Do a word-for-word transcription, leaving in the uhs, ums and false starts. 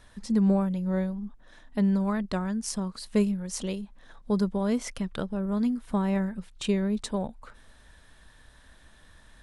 to the morning room, and Nora darned socks vigorously, while the boys kept up a running fire of cheery talk.